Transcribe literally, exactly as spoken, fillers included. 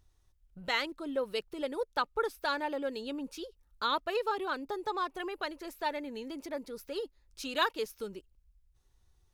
బ్యాంకుల్లో వ్యక్తులను తప్పుడు స్థానాలలో నియమించి, ఆపై వారు అంతంత మాత్రమే పని చేస్తారని నిందించడం చూస్తే చిరాకేస్తుంది.